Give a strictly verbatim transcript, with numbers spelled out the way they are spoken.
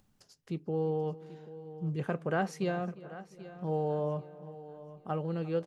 tipo viajar por Asia o alguno que otro